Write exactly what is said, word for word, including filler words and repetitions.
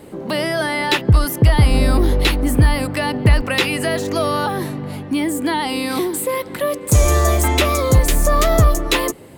Было и отпускаю. Не знаю, как так произошло. Не знаю. Закрутилось колесо.